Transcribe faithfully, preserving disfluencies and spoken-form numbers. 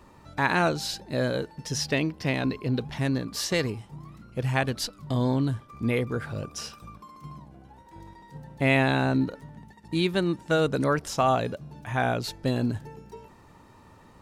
As a distinct and independent city, it had its own neighborhoods. And even though the North Side has been